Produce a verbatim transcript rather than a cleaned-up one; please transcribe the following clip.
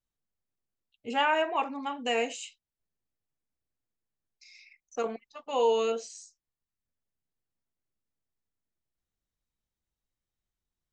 Já eu moro no Nordeste, são muito boas.